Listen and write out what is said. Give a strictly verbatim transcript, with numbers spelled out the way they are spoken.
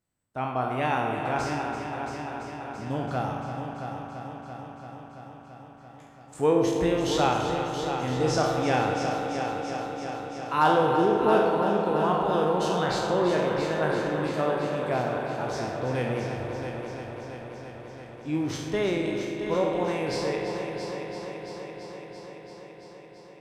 tambaleado y casi nunca fue usted usado en desafiar a los grupos económicos más poderosos en la historia que tiene la República Dominicana, al sector eléctrico. Y usted proponerse